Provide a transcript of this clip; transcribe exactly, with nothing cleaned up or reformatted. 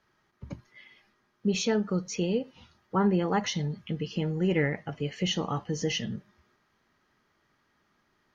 Michel Gauthier won the election and became leader of the official opposition.